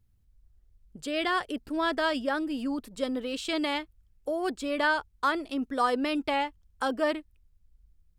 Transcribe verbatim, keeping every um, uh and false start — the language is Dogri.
जेह्ड़ा इत्थुआं दा यंग यूथ जनरेशन ऐ ओह् जेह्ड़ा अनइम्पलायमेंट ऐ अगर